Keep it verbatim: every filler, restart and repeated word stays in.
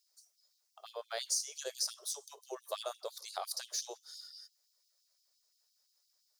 Aber mein Siegergesamt Super Bowl war dann doch die Halftime-Show.